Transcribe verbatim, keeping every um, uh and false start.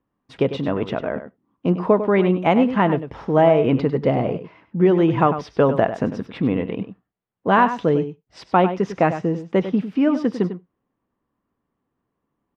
get to know each other. Incorporating any kind of play into the day really helps build that sense of community. Lastly, Spike discusses that he feels it's important